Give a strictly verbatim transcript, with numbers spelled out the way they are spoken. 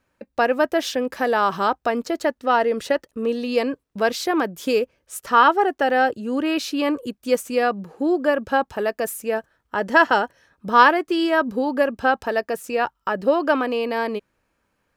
पर्वतशृङ्खलाः पञ्चचत्वारिंशत् million वर्षमध्ये स्थावरतर Eurasian इत्यस्य भूगर्भफलकस्य अधः भारतीयभूगर्भफलकस्य अधोगमनेन निर्मिताः।